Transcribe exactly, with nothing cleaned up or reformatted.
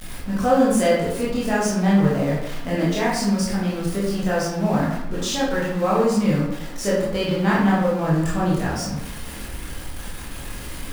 McClellan said that fifty thousand men were there, and that Jackson was coming with fifteen thousand more, but Shepard, who always knew, said that they did not number more than twenty thousand.